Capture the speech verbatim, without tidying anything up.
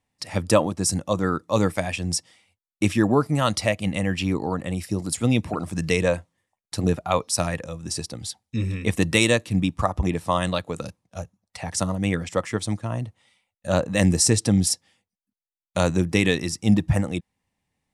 have dealt with this in other other fashions. If you're working on tech in energy or in any field, it's really important for the data to live outside of the systems. Mm-hmm. If the data can be properly defined, like with a, a taxonomy or a structure of some kind, uh, then the systems, uh, the data is independently